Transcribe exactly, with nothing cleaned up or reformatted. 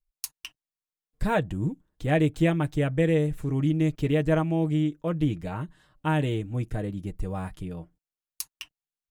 KADU kĩarĩ kĩama kĩa mbere bũrũri-inĩ kĩrĩa Jaramogi Odinga arĩ mũikarĩri gĩtĩ wakĩo.